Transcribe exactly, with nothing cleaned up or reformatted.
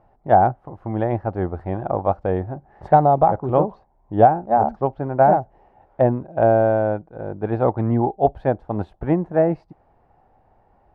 Ja, Formule één gaat weer beginnen. Oh, wacht even. Ze gaan naar Baku, toch? Ja, ja, dat klopt inderdaad. Ja. En uh, uh, er is ook een nieuwe opzet van de sprintrace.